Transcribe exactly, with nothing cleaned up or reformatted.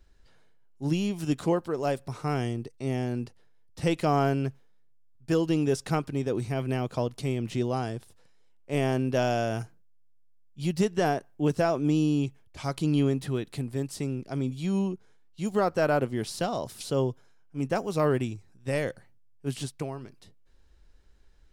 leave the corporate life behind and take on building this company that we have now called K M G Life. And uh, you did that without me talking you into it, convincing. I mean, you you brought that out of yourself. So, I mean, that was already there. It was just dormant.